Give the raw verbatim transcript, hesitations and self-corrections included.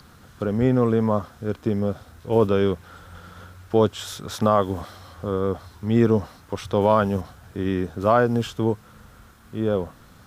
preminulima jer time odaju počast, snagu e, miru, poštovanju i zajedništvu. I evo,